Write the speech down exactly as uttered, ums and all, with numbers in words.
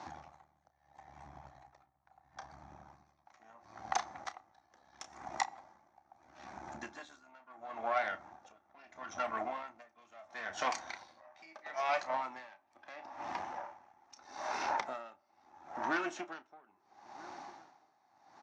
This is the number one wire, so it's pointed towards number one, that goes out there. So keep your eye on that, okay? Uh, really super important.